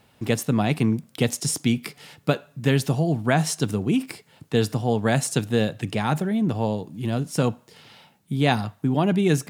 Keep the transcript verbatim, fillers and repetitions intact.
gets the mic and gets to speak. But there's the whole rest of the week. There's the whole rest of the the gathering, the whole, you know, so yeah, we want to be as